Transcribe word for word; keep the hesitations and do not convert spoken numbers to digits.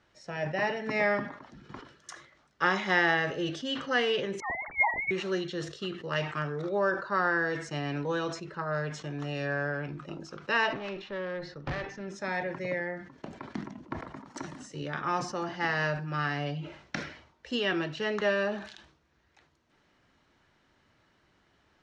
So I have that in there. I have a key clay, and usually just keep like my reward cards and loyalty cards in there and things of that nature. So that's inside of there. Let's see, I also have my P M agenda.